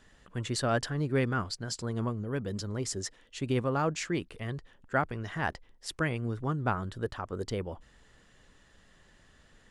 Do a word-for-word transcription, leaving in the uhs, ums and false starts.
When she saw a tiny gray mouse nestling among the ribbons and laces, she gave a loud shriek and, dropping the hat, sprang with one bound to the top of the table.